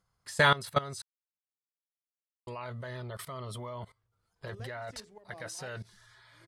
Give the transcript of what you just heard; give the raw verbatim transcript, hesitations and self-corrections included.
sounds fun. Live band, they're fun as well. They've got, like I said,